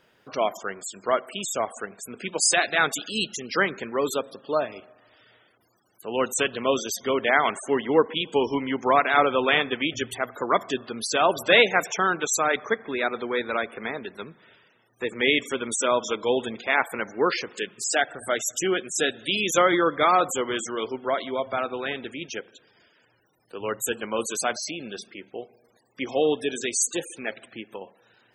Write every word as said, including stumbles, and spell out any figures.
offerings and brought peace offerings, and the people sat down to eat and drink and rose up to play. The Lord said to Moses, "Go down, for your people whom you brought out of the land of Egypt have corrupted themselves. They have turned aside quickly out of the way that I commanded them. They've made for themselves a golden calf and have worshipped it and sacrificed to it and said, 'These are your gods, O Israel, who brought you up out of the land of Egypt.' The Lord said to Moses, 'I've seen this people. Behold, it is a stiff-necked people.